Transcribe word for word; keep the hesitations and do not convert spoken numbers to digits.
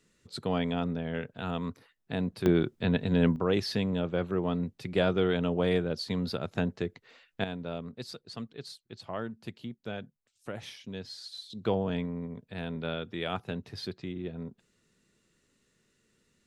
what's going on there, um, and to and an embracing of everyone together in a way that seems authentic. And um, it's some it's it's hard to keep that freshness going and uh, the authenticity and